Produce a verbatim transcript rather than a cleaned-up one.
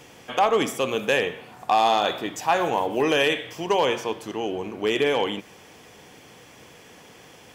따로 있었는데 아, 그 차용화 원래 불어에서 들어온 외래어인